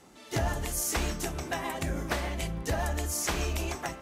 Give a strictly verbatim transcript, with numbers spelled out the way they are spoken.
Doesn't seem to matter and it doesn't seem right.